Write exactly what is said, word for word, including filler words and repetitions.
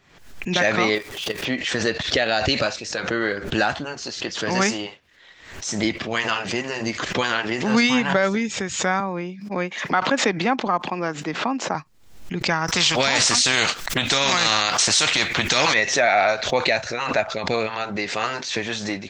J'avais, plus, je faisais plus de karaté parce que c'est un peu plate, là. C'est ce que tu faisais, oui. c'est, c'est des points dans le vide, des coups de poing dans le vide. Oui, bah oui, c'est ça, oui, oui. Mais après, c'est bien pour apprendre à se défendre, ça. Le karaté, je ouais, pense. Ouais, c'est hein. sûr. Plus tard, ouais. euh, c'est sûr que plus tard, mais tu sais, à trois quatre ans, t'apprends pas vraiment à te défendre, tu fais juste des, des,